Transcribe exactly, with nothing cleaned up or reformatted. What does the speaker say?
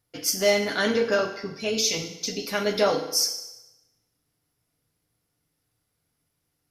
then undergo pupation to become adults.